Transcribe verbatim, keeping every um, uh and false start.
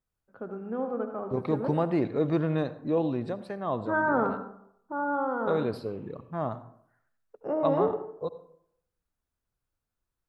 Kadın ne olarak Yok alacak yok, eve? kuma değil. Öbürünü yollayacağım, seni alacağım diyor yani. Ha. Öyle Ha. söylüyor. Ha. Ama E o